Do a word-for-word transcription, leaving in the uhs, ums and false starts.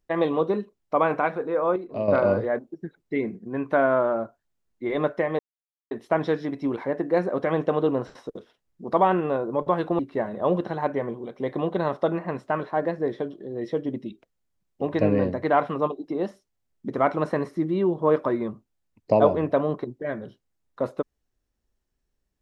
تعمل موديل. طبعا انت عارف الاي اي، انت اه اه يعني بتقسم حاجتين، ان انت يا اما بتعمل تستعمل شات جي بي تي والحاجات الجاهزه، او تعمل انت موديل من الصفر. وطبعا الموضوع هيكون ليك يعني، او ممكن تخلي حد يعمله لك، لكن ممكن هنفترض ان احنا نستعمل حاجه زي شات زي شات جي بي تي. ممكن انت تمام. كده عارف نظام الاي تي اس، بتبعت له مثلا السي في وهو يقيمه. او طبعا. انت ممكن تعمل